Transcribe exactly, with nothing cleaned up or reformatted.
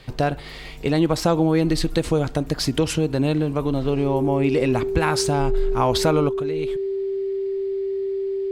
El año pasado, como bien dice usted, fue bastante exitoso de tener el vacunatorio móvil en las plazas, a usarlo en los colegios.